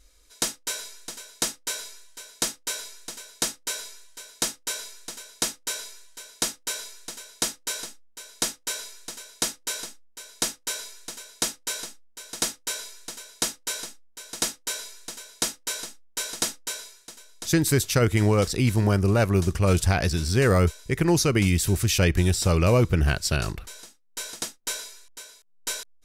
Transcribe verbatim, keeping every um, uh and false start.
Since this choking works even when the level of the closed hat is at zero, it can also be useful for shaping a solo open hat sound.